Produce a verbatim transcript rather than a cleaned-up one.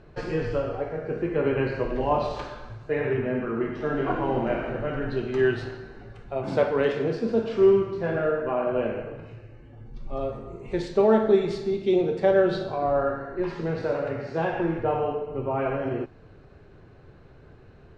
Is the, I got to think of it as the lost family member returning home after hundreds of years of separation. This is a true tenor violin. Uh, historically speaking, the tenors are instruments that are exactly double the violin.